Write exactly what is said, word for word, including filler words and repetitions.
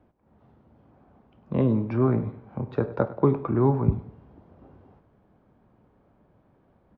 Эй, Джой, у тебя такой клевой.